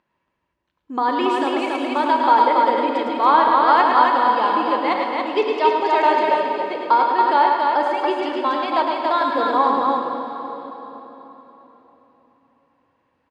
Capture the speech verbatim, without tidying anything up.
माली समय सीमा का पालन करने च बार-बार नाकामयाबी कन्नै मिगी चप चढ़ा दिया ते आखरकार असें गी जुर्माने दा भुगतान करना होना।